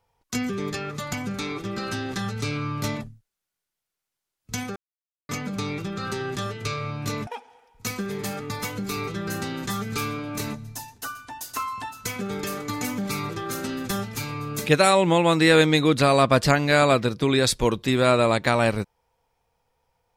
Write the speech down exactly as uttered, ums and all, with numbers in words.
Què tal? Molt bon dia, benvinguts a La Patxanga, la tertúlia esportiva de la Cala R.